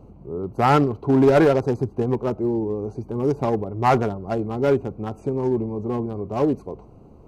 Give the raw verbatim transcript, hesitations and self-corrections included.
ძალიან რთული არის რაღაცა ისეთი დემოკრატიულ სისტემაზე საუბარი, მაგრამ აი მაგალითად ნაციონალური მოძრაობიდან რომ დავიწყოთ,